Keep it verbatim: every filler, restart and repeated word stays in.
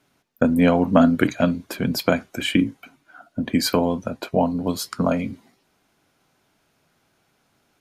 Then the old man began to inspect the sheep, and he saw that one was lying.